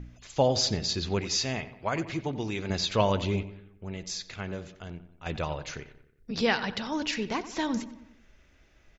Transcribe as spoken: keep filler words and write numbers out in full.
falseness is what he's saying. Why do people believe in astrology when it's kind of an idolatry? Yeah, idolatry, that sounds